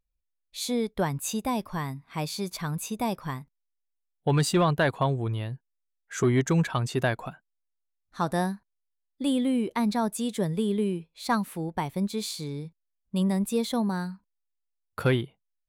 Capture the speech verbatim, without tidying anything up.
是短期贷款还是长期贷款？我们希望贷款五年，属于中长期贷款。好的，利率按照基准利率上浮 百分之十， 您能接受吗？可以，